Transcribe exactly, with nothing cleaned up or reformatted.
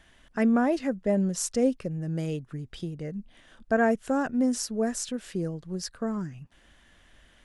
"I might have been mistaken," the maid repeated, "but I thought Miss Westerfield was crying."